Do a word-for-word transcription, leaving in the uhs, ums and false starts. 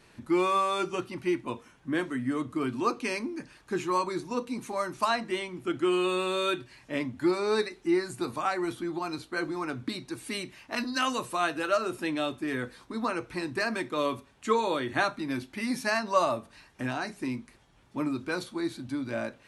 Good-looking people. Remember, you're good-looking because you're always looking for and finding the good. And good is the virus we want to spread. We want to beat, defeat, and nullify that other thing out there. We want a pandemic of joy, happiness, peace, and love. And I think one of the best ways to do that